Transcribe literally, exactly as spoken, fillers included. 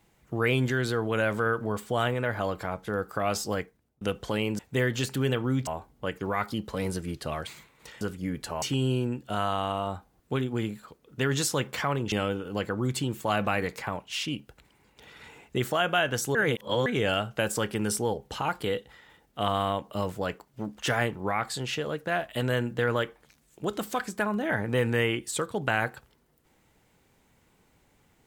Rangers or whatever were flying in their helicopter across like the plains. They're just doing the route, like the Rocky Plains of Utah, of Utah. Teen, uh, what do you, what do you call, they were just like counting, you know, like a routine flyby to count sheep. They fly by this little area that's like in this little pocket uh, of like giant rocks and shit like that. And then they're like, what the fuck is down there? And then they circle back.